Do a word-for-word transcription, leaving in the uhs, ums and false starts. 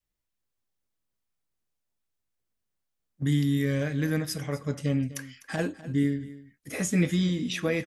بيقلدوا نفس الحركات يعني؟ هل بي... بتحس ان في شويه